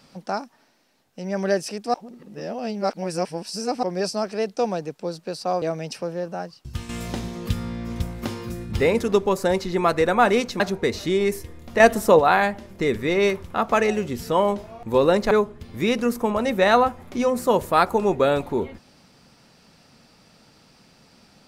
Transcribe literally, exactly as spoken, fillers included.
Tá? E minha mulher disse que tu deu, a gente vai começar a precisar. No começo não acreditou, mas depois o pessoal realmente foi verdade. Dentro do poçante de madeira marítima, rádio P X, teto solar, T V, aparelho de som, volante, vidros com manivela e um sofá como banco.